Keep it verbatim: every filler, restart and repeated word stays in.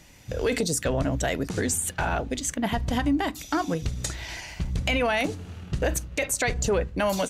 We could just go on all day with Bruce. Uh, we're just going to have to have him back, aren't we? Anyway, let's get straight to it. No one wants